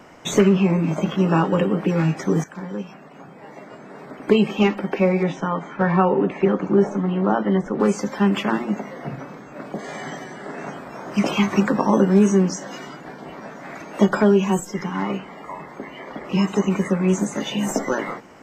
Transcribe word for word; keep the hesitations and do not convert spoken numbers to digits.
You're sitting here and you're thinking about what it would be like to lose Carly. But you can't prepare yourself for how it would feel to lose someone you love, and it's a waste of time trying. You can't think of all the reasons that Carly has to die. You have to think of the reasons that she has to live.